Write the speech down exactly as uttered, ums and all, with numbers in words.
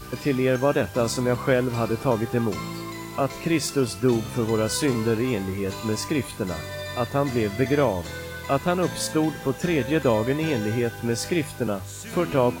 till er var detta som jag själv hade tagit emot, att Kristus dog för våra synder i enlighet med skrifterna, att han blev begravd, att han uppstod på tredje dagen i enlighet med skrifterna, förtak